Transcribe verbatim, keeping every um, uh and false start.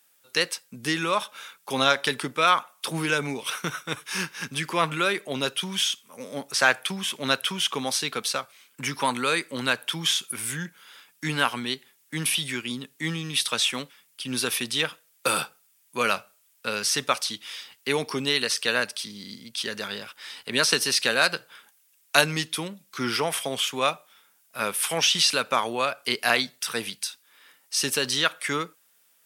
tête dès lors qu'on a quelque part trouvé l'amour. Du coin de l'œil, on a tous, on, ça a tous, on a tous commencé comme ça. Du coin de l'œil, on a tous vu une armée, une figurine, une illustration qui nous a fait dire euh, voilà, euh, c'est parti. Et on connaît l'escalade qui, qui y a derrière. Eh bien, cette escalade, admettons que Jean-François euh, franchisse la paroi et aille très vite. C'est-à-dire que